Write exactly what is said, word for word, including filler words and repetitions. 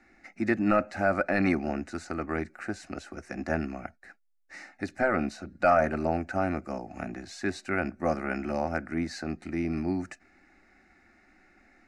He did not have anyone to celebrate Christmas with in Denmark. His parents had died a long time ago, and his sister and brother-in-law had recently moved